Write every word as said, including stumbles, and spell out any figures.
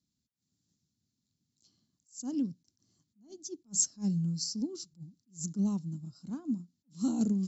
салют найди пасхальную службу из главного храма вооруженных